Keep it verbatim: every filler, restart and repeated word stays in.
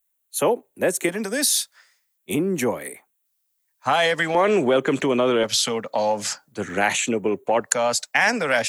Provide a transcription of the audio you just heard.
So let's get into this. Enjoy. Hi, everyone. Welcome to another episode of the Rationable podcast and the Rationable